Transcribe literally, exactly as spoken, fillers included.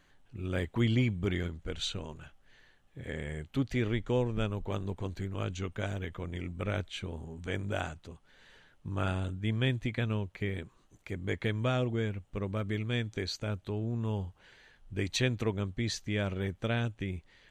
l'equilibrio in persona. Eh, tutti ricordano quando continuò a giocare con il braccio vendato, ma dimenticano che, che Beckenbauer probabilmente è stato uno dei centrocampisti arretrati